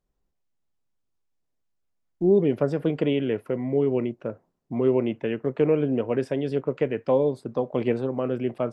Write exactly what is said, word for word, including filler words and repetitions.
Uh, mi infancia fue increíble, fue muy bonita, muy bonita. Yo creo que uno de los mejores años, yo creo que de todos, de todo cualquier ser humano es la infancia.